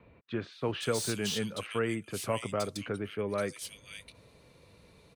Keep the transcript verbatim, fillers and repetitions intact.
just so sheltered and and afraid to talk about it because they feel like